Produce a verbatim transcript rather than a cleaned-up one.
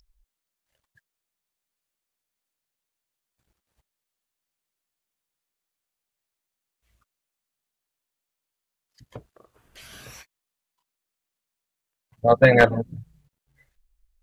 No tengas